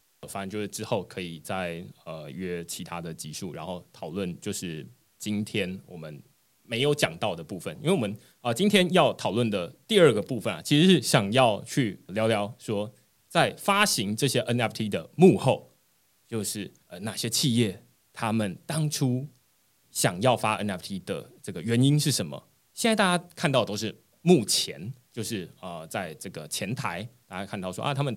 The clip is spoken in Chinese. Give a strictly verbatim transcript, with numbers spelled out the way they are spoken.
反正就是之后可以再呃约其他的集数，然后讨论就是今天我们没有讲到的部分，因为我们啊、呃、今天要讨论的第二个部分啊，其实是想要去聊聊说，在发行这些 N F T 的幕后，就是呃哪些企业他们当初想要发 N F T 的这个原因是什么？现在大家看到的都是目前就是呃在这个前台，大家看到说啊，他们